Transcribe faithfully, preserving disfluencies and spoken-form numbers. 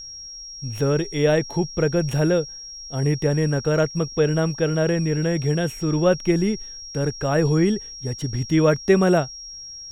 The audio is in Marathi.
जर ए.आय. खूप प्रगत झालं आणि त्याने नकारात्मक परिणाम करणारे निर्णय घेण्यास सुरुवात केली तर काय होईल याची भीती वाटते मला.